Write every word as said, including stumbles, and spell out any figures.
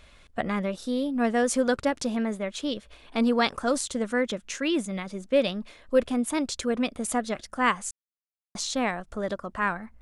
But neither he nor those who looked up to him as their chief, and who went close to the verge of treason at his bidding, would consent to admit the subject class a share of political power.